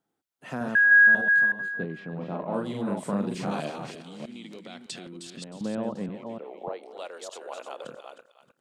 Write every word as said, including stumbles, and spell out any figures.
have a conversation without arguing in front of the child. You need to go back to snail mail and write letters to one another.